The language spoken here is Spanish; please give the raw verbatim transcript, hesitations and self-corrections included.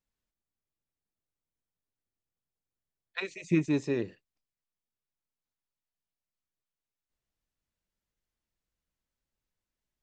Sí, sí, sí, sí, sí.